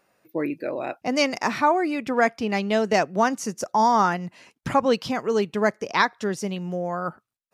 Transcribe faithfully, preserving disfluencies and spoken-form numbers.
before you go up. And then how are you directing? I know that once it's on, probably can't really direct the actors anymore